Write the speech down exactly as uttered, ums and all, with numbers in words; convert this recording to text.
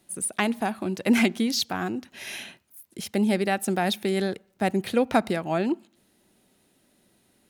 Es ist einfach und energiesparend. Ich bin hier wieder zum Beispiel bei den Klopapierrollen.